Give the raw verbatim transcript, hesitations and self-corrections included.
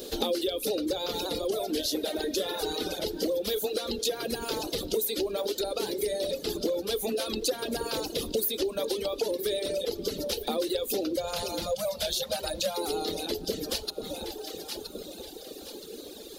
Haujafunga we umeshinda na njaa, we umefunga mchana usiku na utabange, we umefunga mchana usiku na kunywa pombe. Haujafunga we unashinda na njaa.